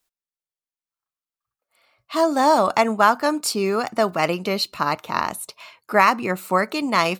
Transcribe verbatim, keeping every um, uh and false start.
Hello, and welcome to the Wedding Dish Podcast. Grab your fork and knife